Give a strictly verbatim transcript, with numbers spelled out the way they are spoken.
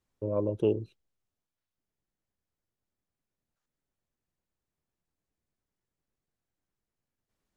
على طول.